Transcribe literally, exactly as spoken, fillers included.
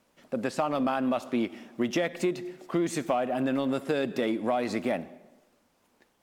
that the Son of Man must be rejected, crucified, and then on the third day rise again.